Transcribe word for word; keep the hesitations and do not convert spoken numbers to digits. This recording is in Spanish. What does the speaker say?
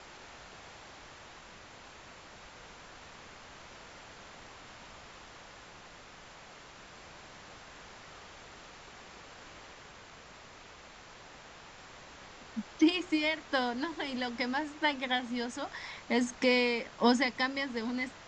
Sí, cierto, ¿no? Y lo que más está gracioso es que, o sea, cambias de un estado